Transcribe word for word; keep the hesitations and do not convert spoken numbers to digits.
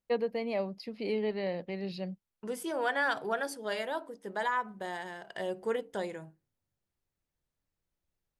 رياضة تانية او تشوفي ايه غير غير الجيم؟ بصي، هو انا وانا صغيره كنت بلعب آه، آه، كره طايره.